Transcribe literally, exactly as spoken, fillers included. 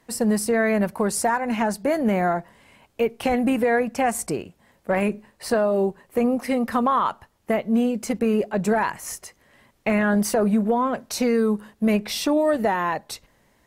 In this area, and of course Saturn has been there, it can be very testy, right? So things can come up that need to be addressed. And so you want to make sure that